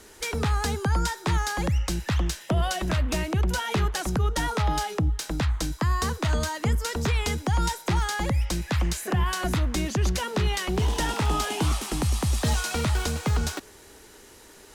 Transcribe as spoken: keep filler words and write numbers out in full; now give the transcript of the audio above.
Мой молодой, ой, прогоню твою тоску долой. А в голове звучит голос твой, сразу бежишь ко мне, а не домой.